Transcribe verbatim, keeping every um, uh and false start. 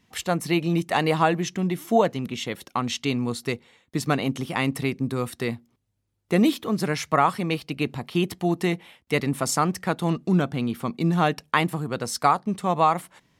Abstandsregel nicht eine halbe Stunde vor dem Geschäft anstehen musste, bis man endlich eintreten durfte. Der nicht unserer Sprache mächtige Paketbote, der den Versandkarton unabhängig vom Inhalt einfach über das Gartentor warf,